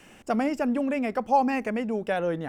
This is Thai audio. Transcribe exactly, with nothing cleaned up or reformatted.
จะไม่ให้ฉันยุ่งได้ไงก็พ่อแม่แกไม่ดูแกเลยเนี่ย